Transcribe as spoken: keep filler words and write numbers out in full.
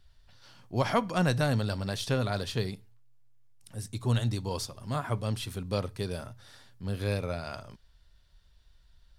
وأحب أنا دائما لما أشتغل على شيء يكون عندي بوصلة، ما أحب أمشي في البر كذا من غير